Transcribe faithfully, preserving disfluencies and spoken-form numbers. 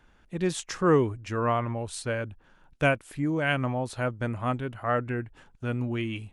"It is true," Geronimo said, "that few animals have been hunted harder than we.